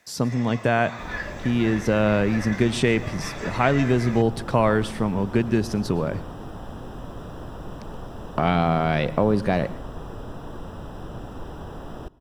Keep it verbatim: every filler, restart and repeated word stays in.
something like that. He is uh, he's in good shape. He's highly visible to cars from a good distance away. I always got it.